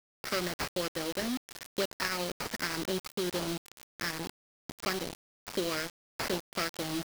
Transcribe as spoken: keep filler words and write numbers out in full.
permit for building without um, including um, funding for safe parking